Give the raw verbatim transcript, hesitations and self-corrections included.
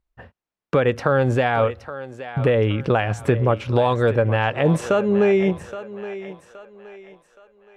But it turns out, it turns out they lasted much longer than that, and suddenly, and suddenly, and suddenly